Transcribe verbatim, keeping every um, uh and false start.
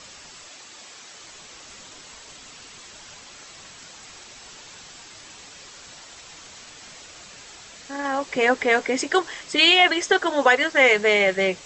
Ah, ok, ok, ok. Sí, como, sí he visto como varios de, de, de